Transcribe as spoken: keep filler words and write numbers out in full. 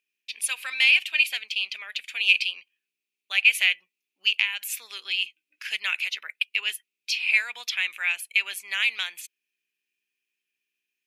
So from May of twenty seventeen to March of twenty eighteen, like I said, we absolutely could not catch a break. It was a terrible time for us. It was nine months